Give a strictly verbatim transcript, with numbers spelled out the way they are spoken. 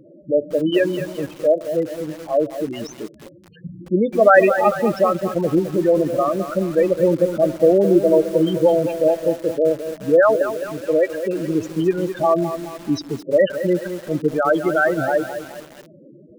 Lotterien und Sportwetten aufgelistet. Die mittlerweile achtundzwanzig Komma fünf Millionen Franken, welche unser Kanton über Lotteriefonds und Sportwettenfonds jährlich in Projekte investieren kann, ist beträchtlich und für die Allgemeinheit